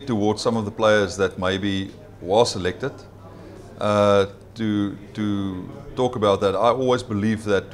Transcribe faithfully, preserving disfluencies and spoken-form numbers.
towards some of the players that maybe were selected, uh, to, to talk about that. I always believe that